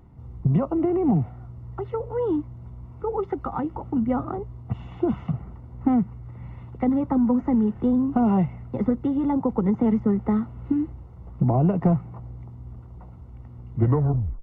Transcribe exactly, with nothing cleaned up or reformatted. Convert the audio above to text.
Biyaan din mo. Ayaw, uy. Luoy sa kaayo ko akong biyaan. Sus. Hmm. Ika na tambong sa meeting. Ay. Ya, sultihi lang ko kung sa resulta. Hmm? Bahala ka. Ginahon.